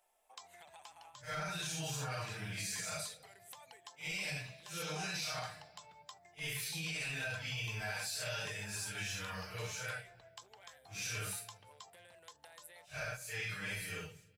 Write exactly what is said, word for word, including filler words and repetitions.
Yeah, the tools around him to be successful. And, so it wouldn't shock me if he ended up being that stud in this division around the coach track. We should have had Baker Mayfield